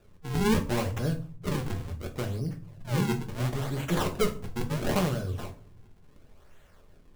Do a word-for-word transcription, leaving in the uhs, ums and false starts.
water, spring, and this is water.